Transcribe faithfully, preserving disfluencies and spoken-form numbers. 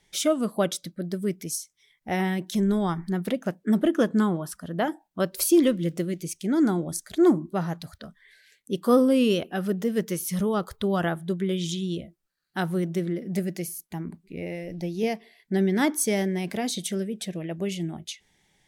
Що ви хочете подивитись е, кіно, наприклад, наприклад, на Оскар, да? От всі люблять дивитись кіно на Оскар, ну, багато хто. І коли ви дивитесь гру актора в дубляжі, а ви дивитесь, там, де є номінація на найкращу чоловічу роль або жіночу,